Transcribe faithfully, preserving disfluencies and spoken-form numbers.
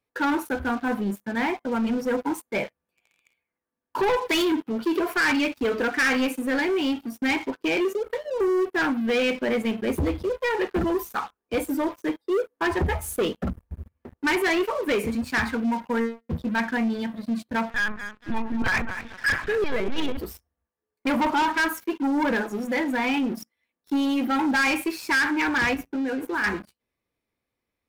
cansa tanto a vista, né? Pelo menos eu considero. Com o tempo, o que, que eu faria aqui? Eu trocaria esses elementos, né? Porque eles não têm muito a ver, por exemplo, esse daqui não tem a ver com evolução. Esses outros aqui pode até ser. Mas aí vamos ver se a gente acha alguma coisa aqui bacaninha pra gente trocar. Aqui em elementos, eu vou colocar as figuras, os desenhos, que vão dar esse charme a mais pro meu slide.